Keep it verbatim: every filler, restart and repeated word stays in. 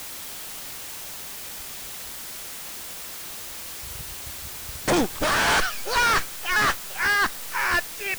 จิต